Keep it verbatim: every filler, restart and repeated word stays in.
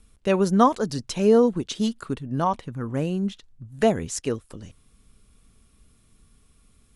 There was not a detail which he could not have arranged very skilfully.